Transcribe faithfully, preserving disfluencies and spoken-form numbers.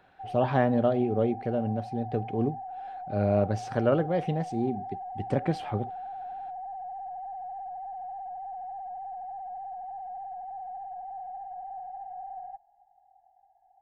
بصراحة يعني رأيي قريب كده من نفس اللي انت بتقوله. آه بس خلي بالك بقى، في ناس ايه بت- بتركز في حاجات